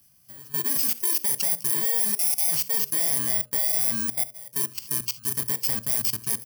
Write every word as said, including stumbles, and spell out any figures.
This is first I talked to her, and I, I spoke to her, and uh, um, it's, it's difficult sometimes to take